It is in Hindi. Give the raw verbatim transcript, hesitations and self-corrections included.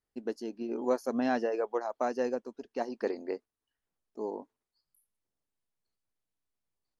नहीं बचेगी, वह समय आ जाएगा, बुढ़ापा आ जाएगा, तो फिर क्या ही करेंगे। तो